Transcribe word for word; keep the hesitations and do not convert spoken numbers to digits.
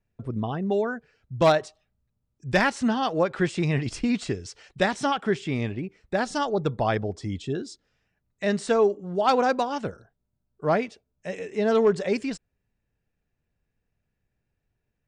with mine more, but that's not what Christianity teaches. That's not Christianity. That's not what the Bible teaches. And so why would I bother? Right? In other words, atheists